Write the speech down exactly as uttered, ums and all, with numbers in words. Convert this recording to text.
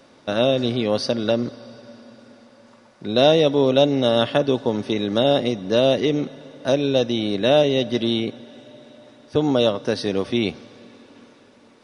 آله وسلم: لا يبولن أحدكم في الماء الدائم الذي لا يجري ثم يغتسل فيه.